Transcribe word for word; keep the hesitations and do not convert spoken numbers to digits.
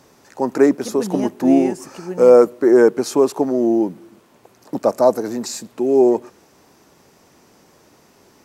Encontrei pessoas como tu, isso, uh, pessoas como o Tatata, que a gente citou,